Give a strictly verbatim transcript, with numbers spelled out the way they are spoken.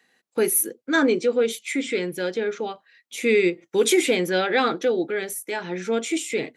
会死，那你就会去选择，就是说去不去选择让这五个人死掉，还是说去选